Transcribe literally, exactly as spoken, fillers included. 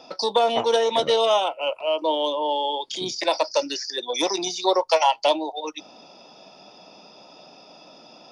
昨晩ぐらいまではあの気にしてなかったんですけれども、夜にじ頃からダム放流